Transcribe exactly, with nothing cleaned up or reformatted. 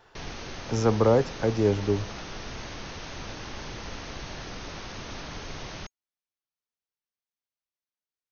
забрать одежду